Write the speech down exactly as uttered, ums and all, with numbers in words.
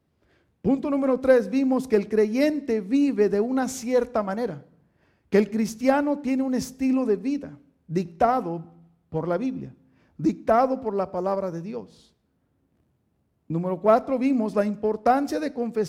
Punto número tres, vimos que el creyente vive de una cierta manera, que el cristiano tiene un estilo de vida dictado por la Biblia, dictado por la palabra de Dios. Número cuatro, vimos la importancia de confesar